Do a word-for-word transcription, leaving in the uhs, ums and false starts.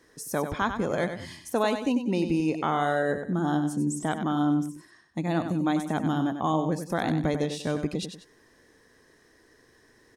so popular. So I think maybe our moms and stepmoms, like I don't think my stepmom at all was threatened by this show because